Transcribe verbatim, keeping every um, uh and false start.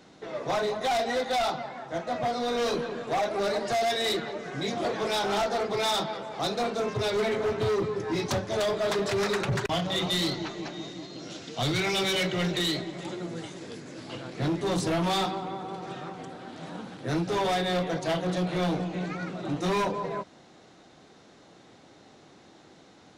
వారు ఇంకా అనేక పెద్ద పదవులు వారికి వరించాలని మీ తరఫున నా తరఫున అందరి తరఫున వేడుకుంటూ ఈ చక్కని అవకాశం పార్టీకి అవిరళమైనటువంటి ఎంతో శ్రమ ఎంతో ఆయన యొక్క చాకచక్యం ఎంతో